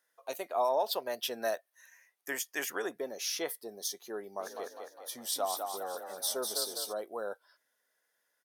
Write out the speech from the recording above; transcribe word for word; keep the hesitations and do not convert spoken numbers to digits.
I think I'll also mention that there's there's really been a shift in the security market to software and services, right? Where